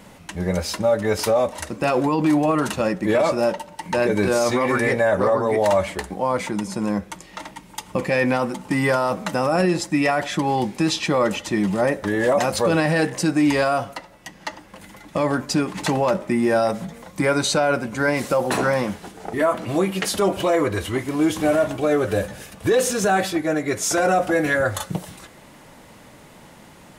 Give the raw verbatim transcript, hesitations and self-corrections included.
You're gonna snug this up. But that will be watertight because yep. of that that uh, rubber in that rubber, rubber washer. Washer that's in there. Okay, now the, the uh, now that is the actual discharge tube, right? Yep. That's gonna head to the uh, over to to what the uh, the other side of the drain, double drain. Yeah, we can still play with this. We can loosen that up and play with it. This is actually going to get set up in here